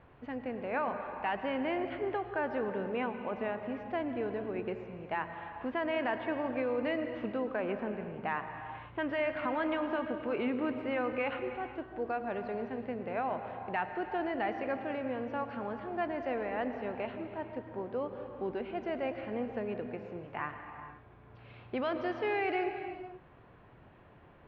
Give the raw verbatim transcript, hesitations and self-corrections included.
상태인데요. 낮에는 삼 도까지 오르며 어제와 비슷한 기온을 보이겠습니다. 부산의 낮 최고 기온은 구 도가 예상됩니다. 현재 강원 영서 북부 일부 지역에 한파특보가 발효 중인 상태인데요. 낮부터는 날씨가 풀리면서 강원 산간을 제외한 지역의 한파특보도 모두 해제될 가능성이 높겠습니다. 이번 주 수요일은